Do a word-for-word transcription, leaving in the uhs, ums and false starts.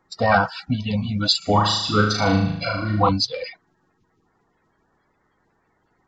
staff meeting he was forced to attend every Wednesday.